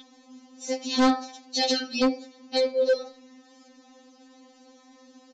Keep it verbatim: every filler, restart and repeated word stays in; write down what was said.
Sekian, Jajangmyeon, El Mudo.